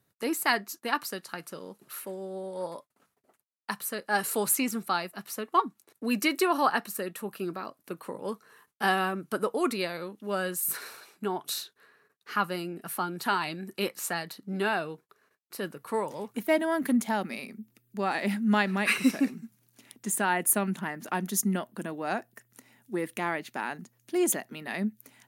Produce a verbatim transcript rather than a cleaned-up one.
they said the episode title for episode uh, for season five, episode one. We did do a whole episode talking about the crawl, um, but the audio was not having a fun time. It said no to the crawl. If anyone can tell me why my microphone decides sometimes I'm just not going to work with GarageBand, please let me know.